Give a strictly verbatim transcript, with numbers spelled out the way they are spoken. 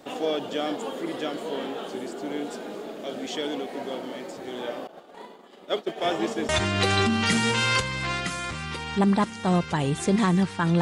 for jump, free jump fund to the students of the Shirley local government area. Help to pass this. ลำดับต่อไปเส้นทางฟัง